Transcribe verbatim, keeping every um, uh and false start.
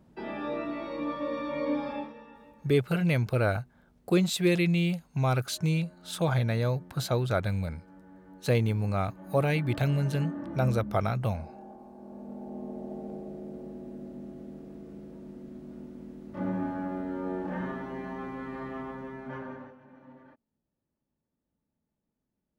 Before नेमफोरा क्वींसबेरीनि मार्क्सनि सहायनायाव फोसाव जादोंमोन, जायनि मुङा अराय बिथांमोनजों नांजाबफाना दं।